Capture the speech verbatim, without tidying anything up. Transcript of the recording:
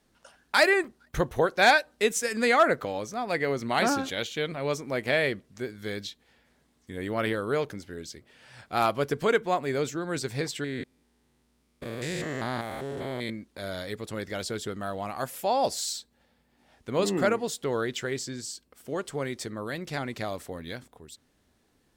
I didn't purport that. It's in the article. It's not like it was my uh, suggestion. I wasn't like, hey, Vig, you know, you want to hear a real conspiracy. Uh, but to put it bluntly, those rumors of history in uh, April twentieth got associated with marijuana are false. The most mm. credible story traces four twenty to Marin County, California, of course,